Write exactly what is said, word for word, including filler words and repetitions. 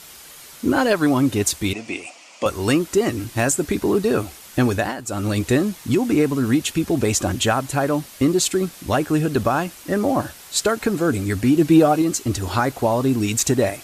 Not everyone gets B two B, but LinkedIn has the people who do. And with ads on LinkedIn, you'll be able to reach people based on job title, industry, likelihood to buy, and more. Start converting your B two B audience into high-quality leads today